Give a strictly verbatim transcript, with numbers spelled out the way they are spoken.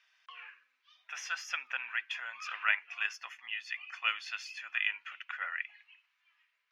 The system then returns a ranked list of music closest to the input query.